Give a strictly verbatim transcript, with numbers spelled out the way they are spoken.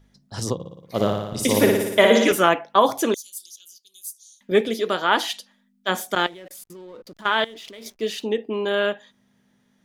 Also, oder nicht so. Ich finde es ehrlich gesagt auch ziemlich hässlich. Also ich bin jetzt wirklich überrascht, dass da jetzt so total schlecht geschnittene